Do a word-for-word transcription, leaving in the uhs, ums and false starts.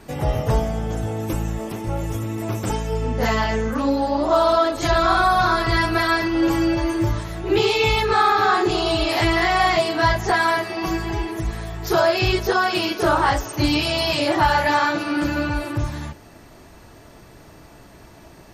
در روح و جان من میمانی ای وطن، تویی تویی تو هستی حرم.